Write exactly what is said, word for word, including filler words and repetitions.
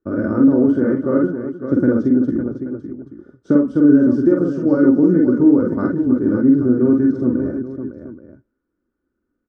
og andre årsager ikke gør det, så falder tingene til jorden. Så, så, så, så derfor tror jeg jo grundlæggende på, at forretningsmodeller i virkeligheden er noget af det, som er